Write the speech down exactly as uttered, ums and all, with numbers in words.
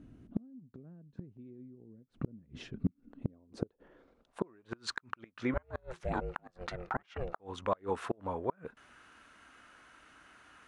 "I'm glad to hear your explanation," he answered, "for it has completely removed the unpleasant impression caused by your former words."